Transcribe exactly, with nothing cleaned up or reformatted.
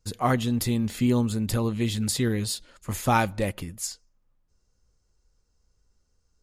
Argentine films and television series for five decades.